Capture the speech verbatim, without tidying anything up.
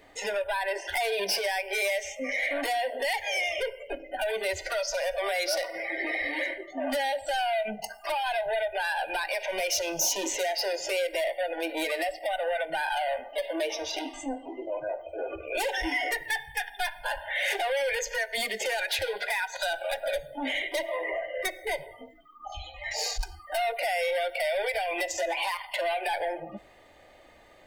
to about his age here, I guess. That, that, I mean, it's personal information. That's um, part of one of my, my information sheets here. I should have said that from the beginning. That's part of one of my um, information sheets. I would expect for you to tell the truth, Pastor. Okay, okay. Well, we don't necessarily have to. I'm not going to